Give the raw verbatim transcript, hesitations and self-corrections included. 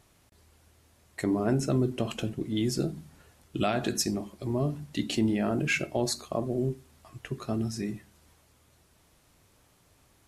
Gemeinsam mit Tochter Luise leitet sie noch immer die kenianische Ausgrabungen am Turkana-See.